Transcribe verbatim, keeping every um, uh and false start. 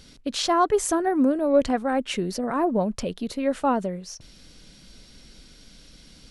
It shall be sun or moon or whatever I choose, or I won't take you to your fathers."